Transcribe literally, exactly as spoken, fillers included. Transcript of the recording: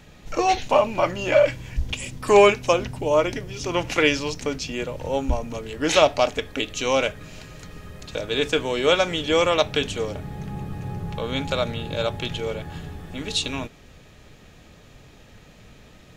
Oh mamma mia, che colpa al cuore che mi sono preso sto giro. Oh mamma mia, questa è la parte peggiore. Cioè, vedete voi, o è la migliore o la peggiore. Probabilmente è la, è la peggiore. Invece non...